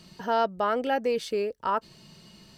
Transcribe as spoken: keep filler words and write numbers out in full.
बाङ्ग्लादेशे